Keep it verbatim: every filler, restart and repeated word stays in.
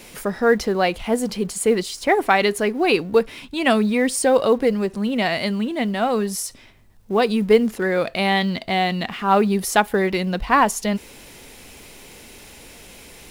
for her to like hesitate to say that she's terrified, it's like, wait, wh- you know, you're so open with Lena, and Lena knows what you've been through and and how you've suffered in the past. And